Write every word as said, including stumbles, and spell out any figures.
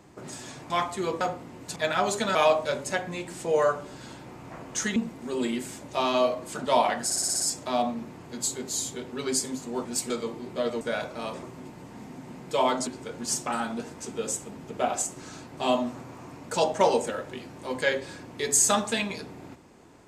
talk to you about, and I was going to about a technique for treating relief uh, for dogs. Um, it's it's it really seems to work. This are the, are the that uh, dogs that respond to this the, the best. Um, called prolotherapy. Okay, it's something